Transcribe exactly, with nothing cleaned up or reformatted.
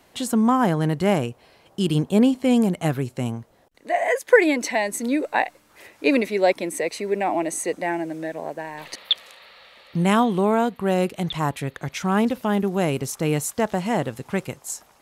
just a mile in a day, eating anything and everything. That's pretty intense, and you, I, even if you like insects, you would not want to sit down in the middle of that. Now Laura, Greg, and Patrick are trying to find a way to stay a step ahead of the crickets.